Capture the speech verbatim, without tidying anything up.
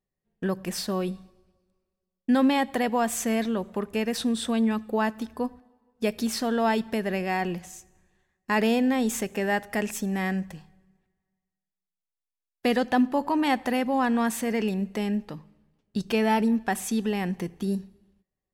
lo que soy. No me atrevo a hacerlo porque eres un sueño acuático y aquí solo hay pedregales, arena y sequedad calcinante. Pero tampoco me atrevo a no hacer el intento y quedar impasible ante ti,